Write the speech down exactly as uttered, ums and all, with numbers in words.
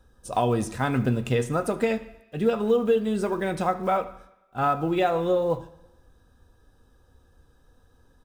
It's always kind of been the case, and that's okay. I do have a little bit of news that we're going to talk about, uh, but we got a little